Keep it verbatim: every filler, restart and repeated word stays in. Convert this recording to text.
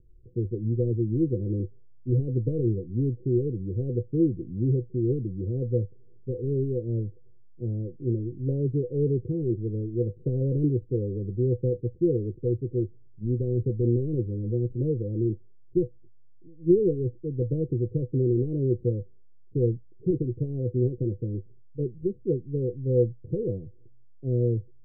things that you guys are using. I mean, you have the bedding that you had created, you have the food that you had created, you have the, the area of, uh, you know, larger, older pines with a, with a solid understory where the deer felt secure, which basically you guys have been managing and watching over. I mean, just really, it's, the buck is a testimony not only to, to hunting prowess and that kind of thing, but just the, the, the payoff of